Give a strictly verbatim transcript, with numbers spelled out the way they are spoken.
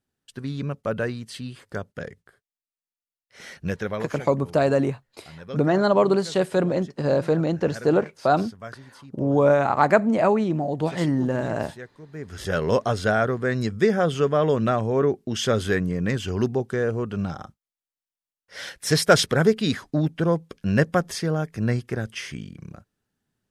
tvým padajících kapek. كان الحب بتاعي ده ليها. بما ان انا برضو لسه شايف فيلم انت... فيلم انترستيلر فاهم وعجبني قوي موضوع ال vřelo a zároveň vyhazovalo nahoru usazeniny z hlubokého dna. Cesta z pravěkých útrop nepatřila k nejkratším.